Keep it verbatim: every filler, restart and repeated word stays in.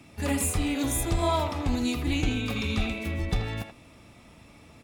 красивым словом не пли.